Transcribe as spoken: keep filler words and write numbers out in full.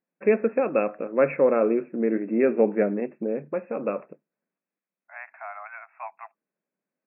A criança se adapta. Vai chorar ali os primeiros dias, obviamente, né? Mas se adapta. É, cara, olha só, pra